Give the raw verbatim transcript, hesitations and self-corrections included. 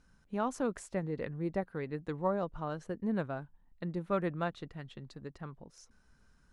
He also extended and redecorated the royal palace at Nineveh and devoted much attention to the temples.